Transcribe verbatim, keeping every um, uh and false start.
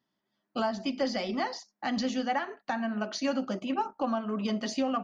Les dites eines ens ajudaran tant en l'acció educativa com en l'orientació laboral.